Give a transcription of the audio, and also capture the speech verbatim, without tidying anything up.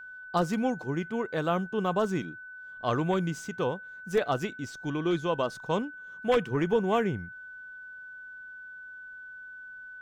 আজি মোৰ ঘড়ীটোৰ এলাৰ্মটো নাবাজিল আৰু মই নিশ্চিত যে আজি স্কুললৈ যোৱা বাছখন মই ধৰিব নোৱাৰিম।